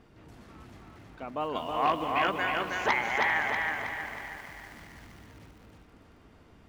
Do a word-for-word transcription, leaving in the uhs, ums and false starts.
Acaba logo, meu Deus do céu!